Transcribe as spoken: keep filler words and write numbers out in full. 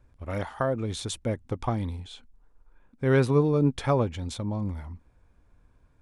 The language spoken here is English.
but I hardly suspect the Pineys. There is little intelligence among them.